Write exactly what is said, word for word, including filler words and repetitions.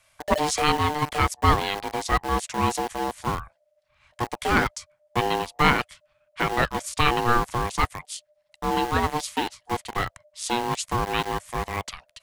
Police handling the cat's belly under this utmost trouble to a fur. But the cat, bending his back, had met withstand the very first efforts. Only one of his feet lifted up, seeing which fur made no further attempt.